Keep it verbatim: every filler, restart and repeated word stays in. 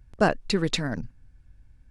But to return.